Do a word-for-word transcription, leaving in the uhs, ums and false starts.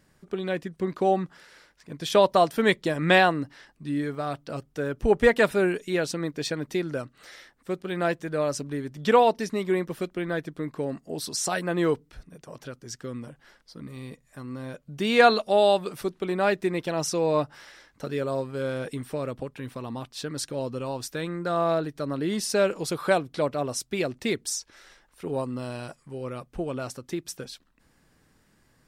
på united punkt com. Ska inte tjata allt för mycket, men det är ju värt att eh, påpeka för er som inte känner till det. Football United har alltså blivit gratis. Ni går in på football united punkt com och så signar ni upp. Det tar trettio sekunder. Så ni är en del av Football United. Ni kan alltså ta del av eh, införrapporter inför alla matcher med skadade avstängda, lite analyser och så självklart alla speltips från eh, våra pålästa tipsters.